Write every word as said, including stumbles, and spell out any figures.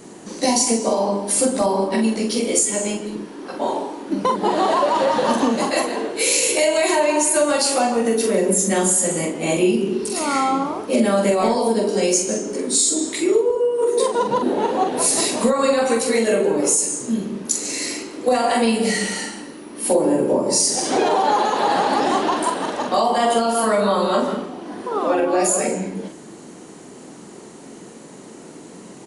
Basketball, football, I mean the kid is having a ball. And we're having so much fun with the twins, Nelson and Eddie. Aww. You know, they're all over the place, but they're so cute. Growing up with three little boys. Well, I mean, four little boys. All that love for a mama. What a blessing.